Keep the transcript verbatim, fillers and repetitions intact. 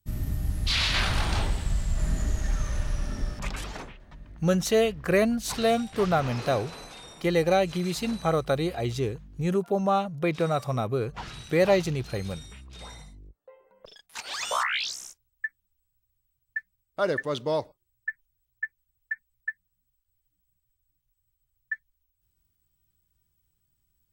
मोनसे grand slam टुर्नामेन्टआव गेलेग्रा गिबिसिन भारतारि आइजो निरुपमा बैद्यनाथनआबो बे रायजोनिफ्रायमोन। Hi there, Fuzzball.